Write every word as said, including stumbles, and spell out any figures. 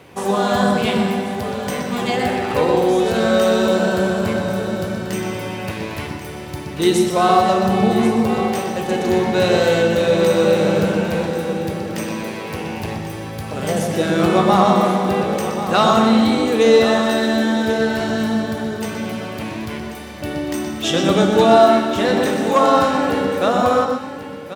L'histoire d'amour était trop belle, presque un roman dans l'irréel. Je ne revois qu'elle voit comme